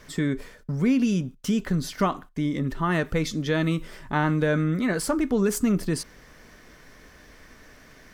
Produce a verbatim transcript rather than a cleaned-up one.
to really deconstruct the entire patient journey. And, um, you know, some people listening to this